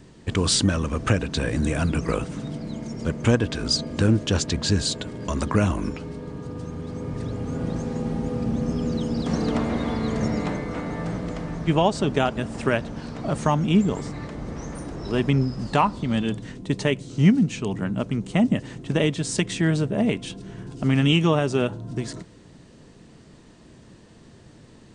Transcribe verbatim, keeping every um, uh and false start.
or smell of a predator in the undergrowth. But predators don't just exist on the ground. You've also got a threat uh, from eagles. They've been documented to take human children up in Kenya to the age of six years of age. I mean, an eagle has a these